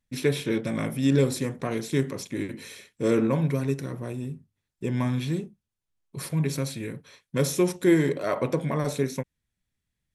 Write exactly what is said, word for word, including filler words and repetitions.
richesse dans la vie, il est aussi un paresseux parce que euh, l'homme doit aller travailler et manger au fond de sa sueur. Mais sauf que, euh, autant pour moi, la solution